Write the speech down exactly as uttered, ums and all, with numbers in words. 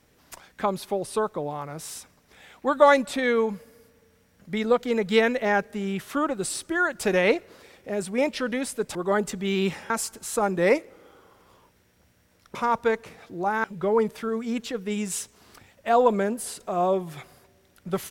comes full circle on us. We're going to be looking again at the fruit of the Spirit today. As we introduce the, t- we're going to be last Sunday topic, la- going through each of these elements of the